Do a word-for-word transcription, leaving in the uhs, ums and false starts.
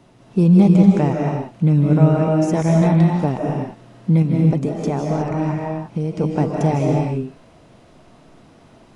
หินนกะหนึ่งร้อยสรณนกะหนึ่งปฏิจจวาระเหตุปัจจัย